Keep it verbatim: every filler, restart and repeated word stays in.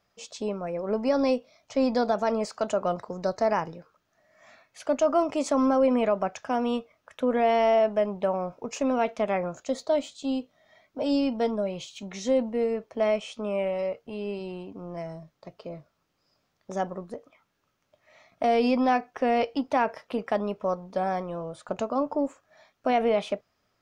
mojej ulubionej, czyli dodawanie skoczogonków do terrarium. Skoczogonki są małymi robaczkami, które będą utrzymywać terrarium w czystości i będą jeść grzyby, pleśnie i inne takie zabrudzenia. Jednak i tak kilka dni po oddaniu skoczogonków pojawiła się